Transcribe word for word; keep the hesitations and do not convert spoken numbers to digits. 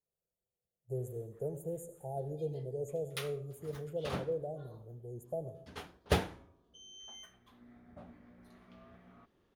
Desde entonces ha habido numerosas reediciones de la novela en el mundo hispano.